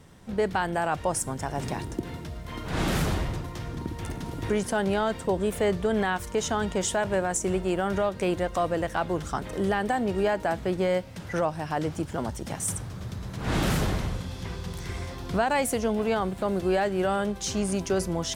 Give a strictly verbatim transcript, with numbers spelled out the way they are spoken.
به بندر عباس منتقل کرد. بریتانیا توقیف دو نفتکش آن کشور به وسیله ایران را غیر قابل قبول خواند. لندن میگوید در پی راه حل دیپلماتیک است. و رئیس جمهوری آمریکا میگوید ایران چیزی جز مشکل